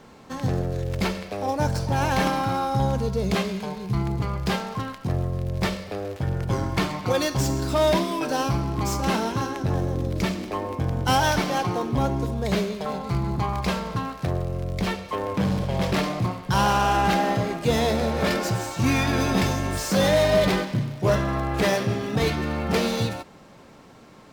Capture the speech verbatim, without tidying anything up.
On a cloudy day, when it's cold outside, I've got the month of May. I guess you say what can make me